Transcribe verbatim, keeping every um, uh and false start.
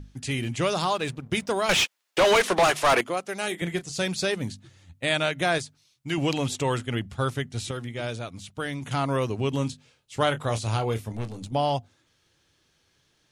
Enjoy the holidays, but beat the rush. Don't wait for Black Friday. Go out there now. You're going to get the same savings. And, uh, guys, new Woodlands store is going to be perfect to serve you guys out in Spring, Conroe, the Woodlands. It's right across the highway from Woodlands Mall.